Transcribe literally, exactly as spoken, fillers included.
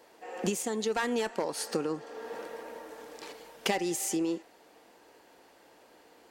Di San Giovanni Apostolo. Carissimi,